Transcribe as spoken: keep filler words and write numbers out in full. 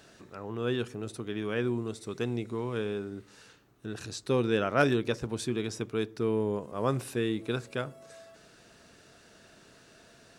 Alguno de ellos, que es nuestro querido Edu, nuestro técnico, el, el gestor de la radio, el que hace posible que este proyecto avance y crezca.